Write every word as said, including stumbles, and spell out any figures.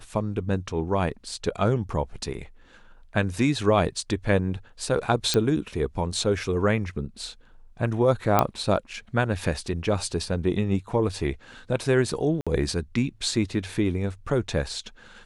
fundamental rights to own property, and these rights depend so absolutely upon social arrangements and work out such manifest injustice and inequality that there is always a deep-seated feeling of protest